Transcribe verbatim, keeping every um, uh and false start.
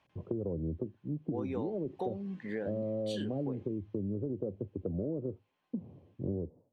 我有工人智慧。Вот.